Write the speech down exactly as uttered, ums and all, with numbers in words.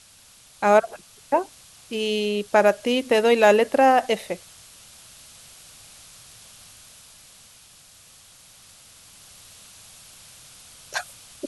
Ahora me toca. Y para ti te doy la letra F.